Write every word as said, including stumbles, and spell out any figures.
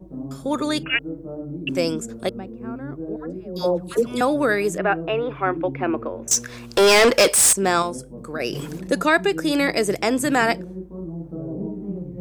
Totally things like my counter or table with no worries about any harmful chemicals. And it smells great. The carpet cleaner is an enzymatic